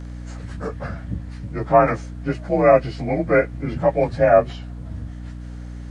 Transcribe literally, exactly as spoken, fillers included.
you'll kind of just pull it out just a little bit. There's a couple of tabs.